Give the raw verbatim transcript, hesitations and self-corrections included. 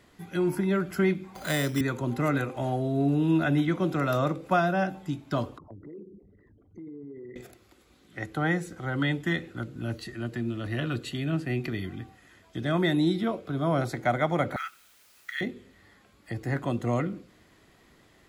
un Finger Trip eh, Video Controller o un anillo controlador para TikTok. Okay. Eh, esto es realmente la, la, la tecnología de los chinos, es increíble. Yo tengo mi anillo, primero bueno, se carga por acá. Okay. Este es el control.